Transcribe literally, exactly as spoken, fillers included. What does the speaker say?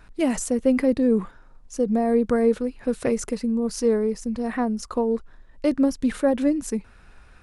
"Yes, I think I do," said Mary bravely, her face getting more serious and her hands cold. "It must be Fred Vincy."